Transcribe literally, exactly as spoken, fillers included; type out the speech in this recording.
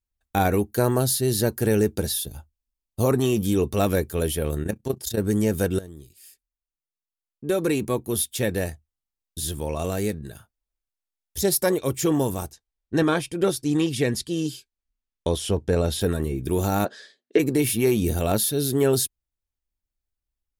a rukama si zakryli prsa. Horní díl plavek ležel nepotřebně vedle nich. Dobrý pokus, Čede, zvolala jedna. Přestaň očumovat, nemáš tu dost jiných ženských? Osopila se na něj druhá, i když její hlas zněl